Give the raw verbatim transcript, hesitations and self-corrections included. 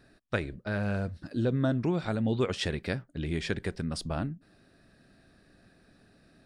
طيب آه لما نروح على موضوع الشركة اللي هي شركة النصبان،